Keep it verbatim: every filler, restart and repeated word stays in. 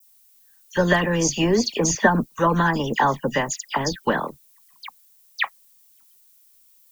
The letter is used in some Romani alphabets as well.